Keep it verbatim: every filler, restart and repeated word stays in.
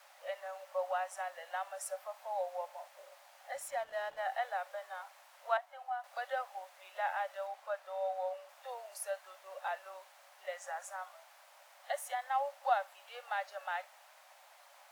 ene ŋugbe woaza le lãmesẽfefewɔwɔ me o. Esia le ale elabena woate ŋu akpe ɖe hoʋĩla aɖewo ƒe dɔwɔwɔ ŋu to ŋusẽdodo alo le zazã me. Esia na wokpɔa viɖe madzemadze